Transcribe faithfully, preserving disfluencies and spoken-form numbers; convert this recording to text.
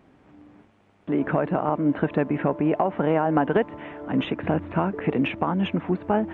Heute Abend trifft der B V B auf Real Madrid. Ein Schicksalstag für den spanischen Fußball.